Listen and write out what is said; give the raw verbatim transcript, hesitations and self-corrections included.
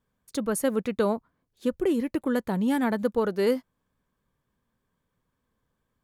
Last பஸ்ஸ விட்டுட்டோம், எப்படி இருட்டுக்குள்ள தனியா நடந்து போறது?